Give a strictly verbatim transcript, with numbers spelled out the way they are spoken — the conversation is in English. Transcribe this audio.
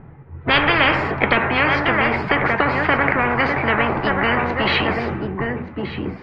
Nonetheless, it appears to be sixth or seventh longest living eagle species.